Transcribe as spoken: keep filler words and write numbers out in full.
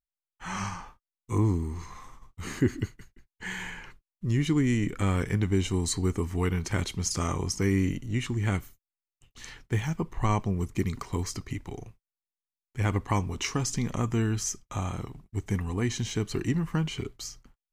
Ooh. Usually, uh, individuals with avoidant attachment styles, they usually have, they have a problem with getting close to people. They have a problem with trusting others uh, within relationships or even friendships.